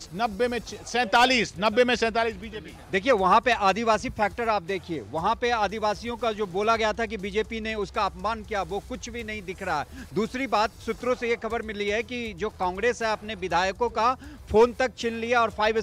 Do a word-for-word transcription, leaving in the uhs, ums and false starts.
नब्बे में सैंतालीस नब्बे में सैंतालीस बीजेपी। देखिए वहाँ पे आदिवासी फैक्टर आप देखिए, वहाँ पे आदिवासियों का जो बोला गया था कि बीजेपी ने उसका अपमान किया, वो कुछ भी नहीं दिख रहा है। दूसरी बात, सूत्रों से ये खबर मिली है कि जो कांग्रेस है अपने विधायकों का फोन तक छीन लिया और फाइव